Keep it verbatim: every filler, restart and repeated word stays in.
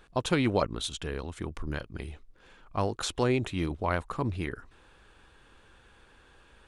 I'll tell you what, Missus Dale, if you'll permit me. I'll explain to you why I've come here.